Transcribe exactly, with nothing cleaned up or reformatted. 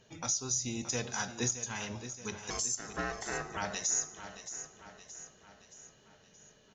associated at this time with the brothers.